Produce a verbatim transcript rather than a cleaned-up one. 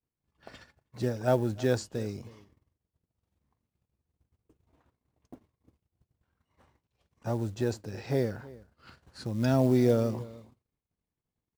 Yeah, that was just a that was just a hair. So now we uh